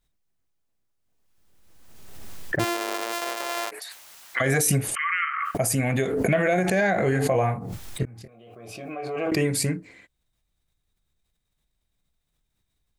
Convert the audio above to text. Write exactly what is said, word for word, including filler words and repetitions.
Mas assim, assim, onde eu... Na verdade, até eu ia falar que não tinha ninguém conhecido, mas hoje eu tenho, sim.